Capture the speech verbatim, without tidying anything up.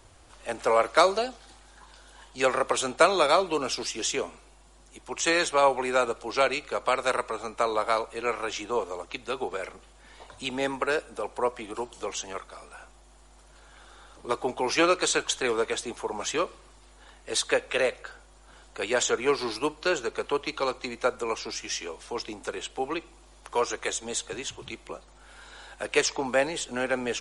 entre l'alcalde i el representant legal d'una associació. I potser es va oblidar de posar-hi que a part de representant legal era regidor de l'equip de govern i membre del propi grup del senyor alcalde. La conclusió que s'extreu d'aquesta informació és que crec que hi ha seriosos dubtes de que tot i que l'activitat de l'associació fos d'interès públic, cosa que és més que discutible, aquests convenis no eren més